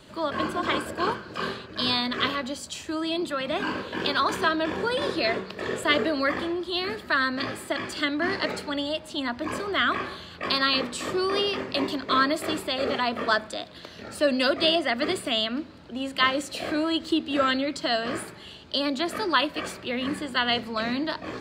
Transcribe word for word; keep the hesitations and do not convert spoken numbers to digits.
Up until high school, and I have just truly enjoyed it. And also I'm an employee here, so I've been working here from September of twenty eighteen up until now, and I have truly and can honestly say that I've loved it. So no day is ever the same. These guys truly keep you on your toes, and just the life experiences that I've learned